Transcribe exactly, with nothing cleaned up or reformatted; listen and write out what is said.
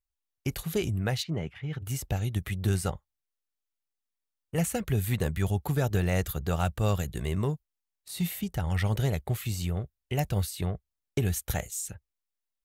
et trouvait une machine à écrire disparue depuis deux ans. La simple vue d'un bureau couvert de lettres, de rapports et de mémos suffit à engendrer la confusion, l'attention et le stress.